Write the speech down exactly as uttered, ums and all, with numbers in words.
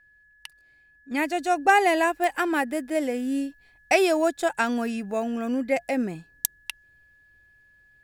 Nyadzɔdzɔgbalẽ la ƒe amadede le ɣi eye wotsɔ aŋɔ yibɔ ŋlɔ nu ɖe eme.